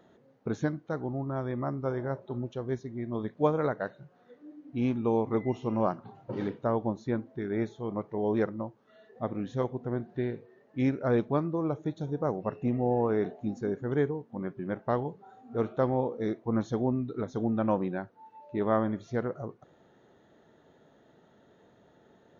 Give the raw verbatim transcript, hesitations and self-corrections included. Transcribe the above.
presenta con una demanda de gastos muchas veces que nos descuadra la caja y los recursos no dan. El Estado, consciente de eso, nuestro gobierno ha priorizado justamente ir adecuando las fechas de pago. Partimos el quince de febrero con el primer pago y ahora estamos eh, con el segundo, la segunda nómina que va a beneficiar a